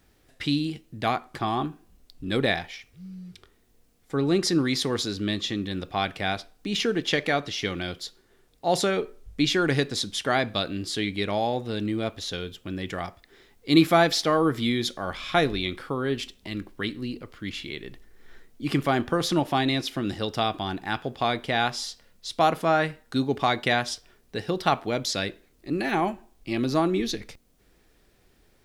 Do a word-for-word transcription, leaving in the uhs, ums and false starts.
p dot com, no dash. For links and resources mentioned in the podcast, be sure to check out the show notes. Also, be sure to hit the subscribe button so you get all the new episodes when they drop. Any five-star reviews are highly encouraged and greatly appreciated. You can find Personal Finance from the Hilltop on Apple Podcasts, Spotify, Google Podcasts, the Hilltop website, and now Amazon Music.